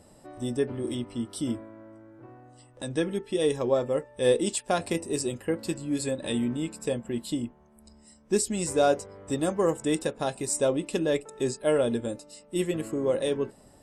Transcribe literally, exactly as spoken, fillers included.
the W E P key. In W P A, however, uh, each packet is encrypted using a unique temporary key. This means that the number of data packets that we collect is irrelevant, even if we were able